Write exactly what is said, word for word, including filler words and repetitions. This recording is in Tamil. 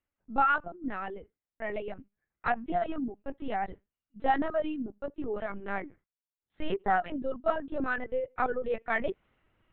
பாகம் நாலு. பிரளயம். அத்தியாயம் முப்பத்தி ஆறு. ஜனவரி முப்பத்தி ஓராம் நாள். சீதாவின் துர்பாகியமானது அவளுடைய கடை